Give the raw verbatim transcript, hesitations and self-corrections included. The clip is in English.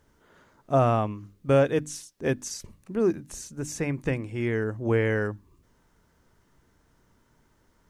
Um, but it's it's really it's the same thing here where